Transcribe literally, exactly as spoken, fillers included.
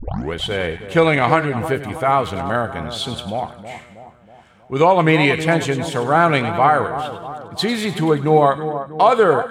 U S A, killing one hundred fifty thousand Americans since March. With all the media attention surrounding the virus, it's easy to ignore other